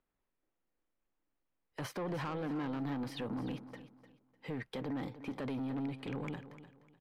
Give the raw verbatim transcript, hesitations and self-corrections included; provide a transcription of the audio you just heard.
Jag stod i hallen mellan hennes rum och mitt. Hukade mig, tittade in genom nyckelhålet.